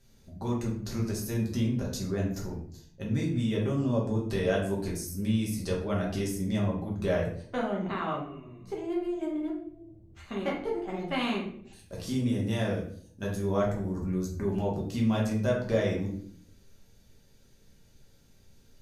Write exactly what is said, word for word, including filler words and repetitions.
go to, through the same thing that he went through. And maybe, I don't know about the advocates, me, sijakuwa na kesi, me, I'm a good guy. Lakini yenyewe, najua watu lose do mob. Imagine that guy